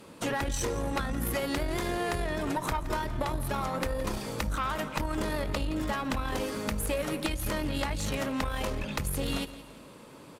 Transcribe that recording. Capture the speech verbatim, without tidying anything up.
Juray shu manzili muhabbat bozori, har kuni indamay, sevgisini yashirmay.